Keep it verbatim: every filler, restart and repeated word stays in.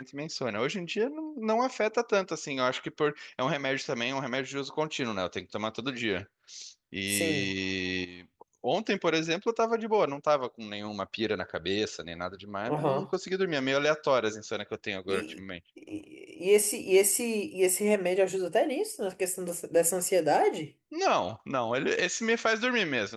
menciona. Hoje em dia não, não afeta tanto, assim. Eu acho que por, é um remédio também, é um remédio de uso contínuo, né? Eu tenho que tomar todo dia. Sim. E ontem, por exemplo, eu tava de boa, não tava com nenhuma pira na cabeça, nem nada demais, mas não Aham. consegui dormir. É meio aleatório as insônia que eu tenho agora E, ultimamente. e, e esse, e, esse, e esse remédio ajuda até nisso, na questão dessa, dessa ansiedade? Não, não, ele, esse me faz dormir mesmo.